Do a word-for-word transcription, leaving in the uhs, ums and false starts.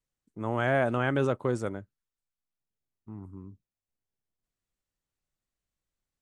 Não é, não é a mesma coisa, né? Uhum.